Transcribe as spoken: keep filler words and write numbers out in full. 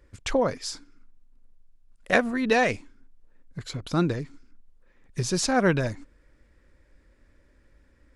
of toys. Every day, except Sunday, is a Saturday.